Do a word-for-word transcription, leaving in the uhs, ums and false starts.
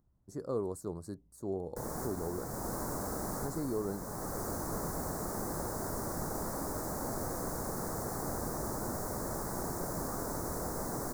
去俄罗斯，我们是坐坐游轮，那些游轮